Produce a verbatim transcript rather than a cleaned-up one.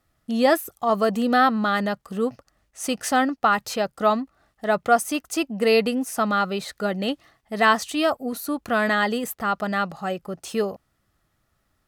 यस अवधिमा मानक रूप, शिक्षण पाठ्यक्रम र प्रशिक्षक ग्रेडिङ समावेश गर्ने राष्ट्रिय वुसू प्रणाली स्थापना भएको थियो।